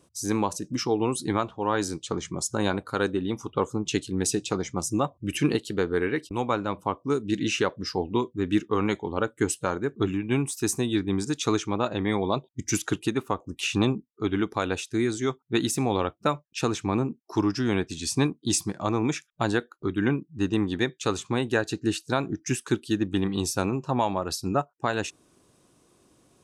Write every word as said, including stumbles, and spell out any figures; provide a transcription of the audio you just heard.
sizin bahsetmiş olduğunuz Event Horizon çalışmasında, yani kara deliğin fotoğrafının çekilmesi çalışmasında bütün ekibe vererek Nobel'den farklı bir iş yapmış oldu ve bir örnek olarak gösterdi. Ödülün sitesine girdiğimizde çalışmada emeği olan üç yüz kırk yedi farklı kişinin ödülü paylaştığı yazıyor ve isim olarak da çalışmanın kurucu yöneticisinin ismi anılmış. Ancak ödülün dediğim gibi çalışmayı gerçekleştiren üç yüz kırk yedi bilim insanının tamamı arasında paylaştığı